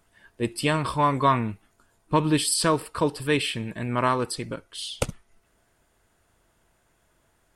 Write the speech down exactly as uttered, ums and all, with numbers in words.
The Tianhuagong published self-cultivation and morality books.